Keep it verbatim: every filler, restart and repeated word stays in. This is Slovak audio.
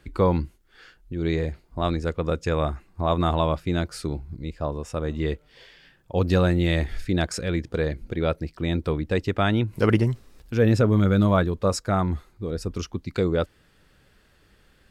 Ďuri je hlavný zakladateľ a hlavná hlava Finaxu. Michal zasa vedie oddelenie Finax Elite pre privátnych klientov. Vítajte páni. Dobrý deň. Že dnes sa budeme venovať otázkam, ktoré sa trošku týkajú viac